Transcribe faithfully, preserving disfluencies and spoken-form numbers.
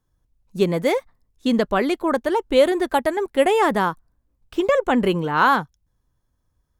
என்னது, இந்த பள்ளிக்கூடத்துல பேருந்து கட்டணம் கிடையாதா? கிண்டல் பண்றீங்களா?